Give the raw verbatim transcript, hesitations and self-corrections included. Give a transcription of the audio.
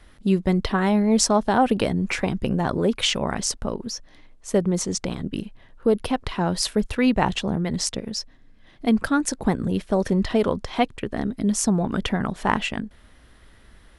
"You've been tiring yourself out again, tramping that lake shore, I suppose," said Missus Danby, who had kept house for three bachelor ministers, and consequently felt entitled to hector them in a somewhat maternal fashion.